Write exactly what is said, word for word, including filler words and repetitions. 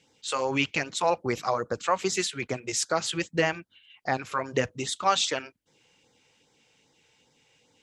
So we can talk with our petrophysicists, we can discuss with them, and from that discussion,